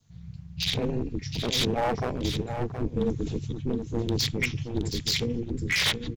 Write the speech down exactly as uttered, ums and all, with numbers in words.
Schon entsprechende Lager und die Lager, also das muss man sagen, zwischen dreihundertsechzehn und